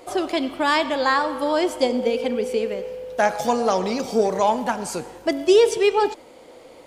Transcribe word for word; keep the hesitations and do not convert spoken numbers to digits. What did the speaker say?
Who can cry the loud voice, then they can receive it. แต่คนเหล่านี้โห่ร้องดังสุด But these people